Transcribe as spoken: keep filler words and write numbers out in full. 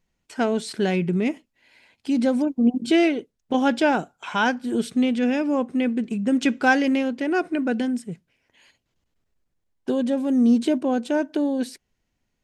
था उस स्लाइड में कि जब वो नीचे पहुंचा, हाथ उसने जो है वो अपने एकदम चिपका लेने होते हैं ना अपने बदन से। तो जब वो नीचे पहुंचा तो